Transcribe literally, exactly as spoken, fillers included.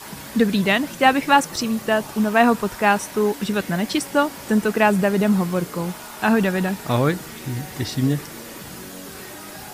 Dobrý den, chtěla bych vás přivítat u nového podcastu Život na nečisto, tentokrát s Davidem Hovorkou. Ahoj Davide. Ahoj, těší mě.